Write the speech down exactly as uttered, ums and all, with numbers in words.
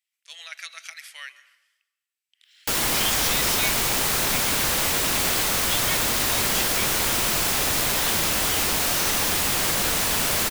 Vamos lá, que é o da Califórnia.